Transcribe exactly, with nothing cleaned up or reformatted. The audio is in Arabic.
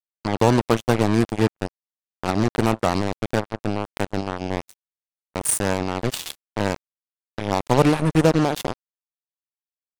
موضوع النقاش ده جميل جدا. آه، ممكن أبدأ أنا على فكرة بحب إن أنا أتكلم مع الناس، بس آه، معلش آه، يعتبر اللي احنا فيه ده مناقشة.